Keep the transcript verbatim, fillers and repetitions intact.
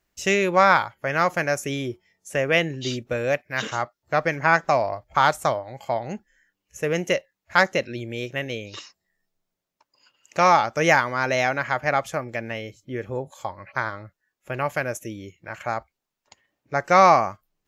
ชื่อว่า Final Fantasy เซเว่น Rebirth นะครับก็เป็นภาคต่อพาร์ทสองของเซเว่น เจ็ดภาคเจ็ด Remake นั่นเองก็ตัวอย่างมาแล้วนะครับให้รับชมกันใน YouTube ของทาง Final Fantasy นะครับแล้วก็